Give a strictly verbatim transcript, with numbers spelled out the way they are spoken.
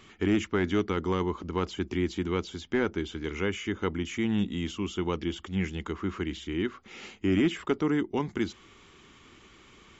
Речь пойдет о главах двадцать третьей и двадцать пятой, содержащих обличение Иисуса в адрес книжников и фарисеев, и речь, в которой он представляет